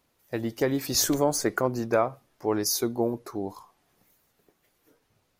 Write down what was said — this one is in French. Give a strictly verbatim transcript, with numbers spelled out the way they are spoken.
Elle y qualifie souvent ses candidats pour les second tours.